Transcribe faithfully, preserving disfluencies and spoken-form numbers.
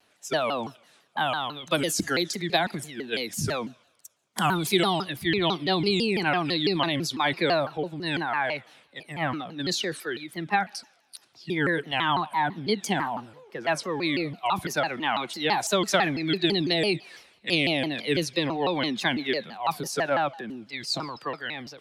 So, um, but it's great to be back with you today. So, um, if you don't, if you don't know me and I don't know you, my name is Micah Holman. I am the Minister for Youth Impact here now at Midtown, because that's where we office out of now, which yeah, so exciting. We moved in in May, and it has been a whirlwind trying to get an office set up and do summer programs that